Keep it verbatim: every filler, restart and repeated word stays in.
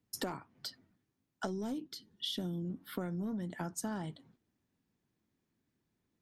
stopped. A light shone for a moment outside.